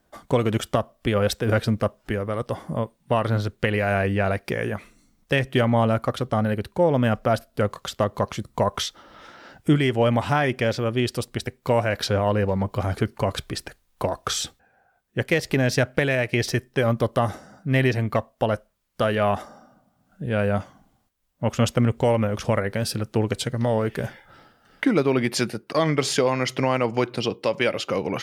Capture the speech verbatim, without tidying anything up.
kolmekymmentäyksi tappioa ja sitten yhdeksän tappioa vielä tuon varsinaisen peliajan jälkeen. Ja tehtyjä maaleja kaksisataaneljäkymmentäkolme ja päästettyjä kaksisataakaksikymmentäkaksi. Ylivoima häikäisevä viisitoista pilkku kahdeksan ja alivoima kahdeksankymmentäkaksi pilkku kaksi. Ja keskinäisiä pelejäkin sitten on tota nelisen kappaletta ja, ja, ja onko se sitten mennyt kolme yksi Hurricanesille, tulkitseeko mä oikein? Kyllä tulkitset, että Anders on onnistunut aina voittonsa ottaa vieraskaukolossa